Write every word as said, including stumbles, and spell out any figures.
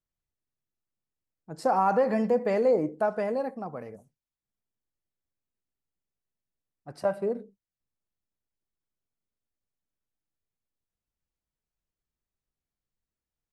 अच्छा, आधे घंटे पहले? इतना पहले रखना पड़ेगा? अच्छा, फिर?